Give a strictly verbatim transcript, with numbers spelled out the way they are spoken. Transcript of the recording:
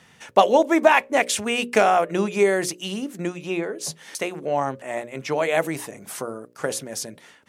But we'll be back next week, uh, New Year's Eve, New Year's. Stay warm and enjoy everything for Christmas. And